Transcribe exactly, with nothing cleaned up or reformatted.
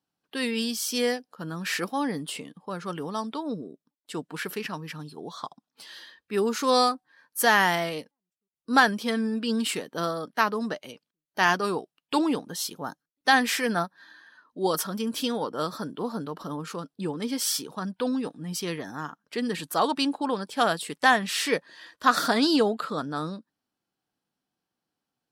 对于一些可能拾荒人群或者说流浪动物就不是非常非常友好。比如说在漫天冰雪的大东北，大家都有冬泳的习惯，但是呢我曾经听我的很多很多朋友说，有那些喜欢冬泳那些人啊，真的是凿个冰窟窿的跳下去，但是他很有可能